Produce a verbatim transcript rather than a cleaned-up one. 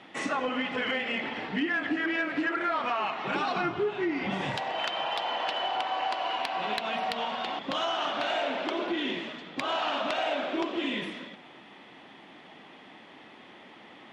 Niesamowity wynik, wielkie, wielkie brawa! Paweł Kukiz! Drodzy Państwo, Paweł Kukiz! Paweł Kukiz!